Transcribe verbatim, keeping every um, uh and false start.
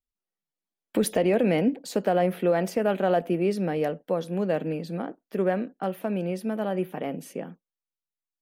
Posteriorment, sota la influència del relativisme i el postmodernisme, trobem el feminisme de la diferència.